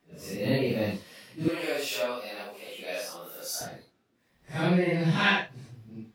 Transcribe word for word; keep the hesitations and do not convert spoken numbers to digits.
In any event, you enjoy the show, and I will catch you guys on the other side. Coming in hot.